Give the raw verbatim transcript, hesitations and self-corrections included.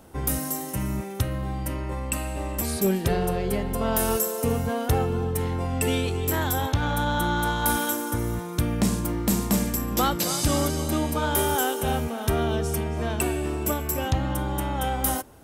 Sulayan magtunang di na magtutumaga masig na